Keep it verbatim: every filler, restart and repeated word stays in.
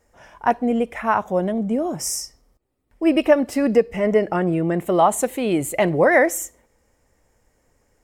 At nilikha ako ng Diyos. We become too dependent on human philosophies, and worse,